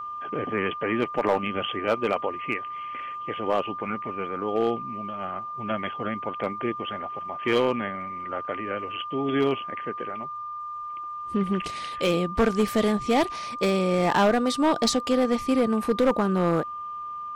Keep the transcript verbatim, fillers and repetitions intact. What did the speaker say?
es decir, expedidos por la Universidad de la Policía. Y eso va a suponer, pues desde luego, una, una mejora importante pues en la formación, en la calidad de los estudios, etcétera, ¿no? Eh, por diferenciar, eh, ahora mismo eso quiere decir en un futuro cuando